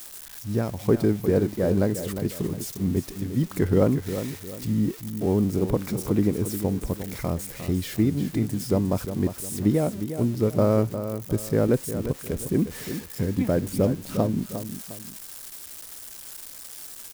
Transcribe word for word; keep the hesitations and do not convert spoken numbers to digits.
Ja, heute werdet ihr ein langes Gespräch von uns mit Wiebke hören, die unsere Podcast-Kollegin ist vom Podcast Hey Schweden, den sie zusammen macht mit Svea, unserer bisher letzten Podcastin. Die beiden zusammen haben